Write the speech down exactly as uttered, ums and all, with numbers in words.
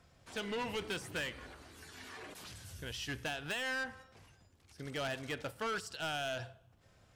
to move with this thing. Gonna shoot that there. It's gonna go ahead and get the first uh,